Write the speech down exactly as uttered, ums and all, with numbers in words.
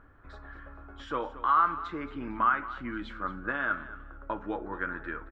So I'm taking my cues from them of what we're going to do.